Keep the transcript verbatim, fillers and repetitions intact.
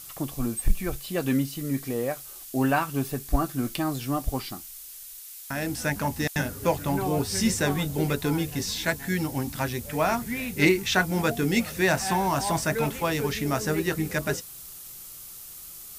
contre le futur tir de missiles nucléaires au large de cette pointe le quinze juin prochain. Un M cinquante et un porte en gros six à huit bombes atomiques et chacune ont une trajectoire et chaque bombe atomique fait à cent à cent cinquante fois Hiroshima. Ça veut dire une capacité